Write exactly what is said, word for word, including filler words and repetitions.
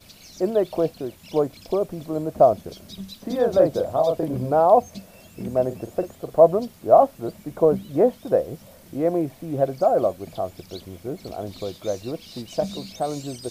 in their quest to exploit poor people in the township. Two years later, how are things now? He managed to fix the problem. We asked this because yesterday the M E C had a dialogue with township businesses and unemployed graduates to tackle challenges the